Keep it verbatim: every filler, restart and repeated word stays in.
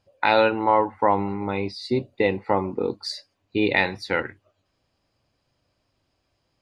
"I learn more from my sheep than from books," he answered.